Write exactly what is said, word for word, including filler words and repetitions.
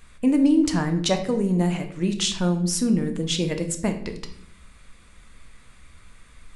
In the meantime, Jacquelina had reached home sooner than she had expected.